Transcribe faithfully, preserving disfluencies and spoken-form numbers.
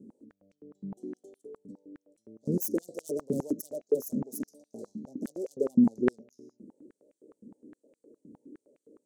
Ini sekarang kita akan belajar cara tulisan positif. Yang tadi adalah migraine.